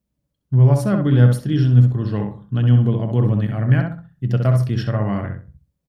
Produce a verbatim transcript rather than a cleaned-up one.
Волоса были обстрижены в кружок, на нем был оборванный армяк и татарские шаровары.